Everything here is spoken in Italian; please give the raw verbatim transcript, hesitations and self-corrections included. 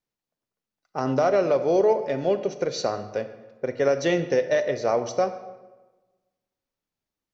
Andare al lavoro è molto stressante perché la gente è esausta